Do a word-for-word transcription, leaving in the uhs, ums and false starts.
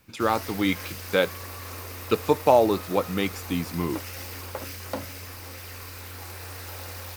throughout the week that the football is what makes these moves.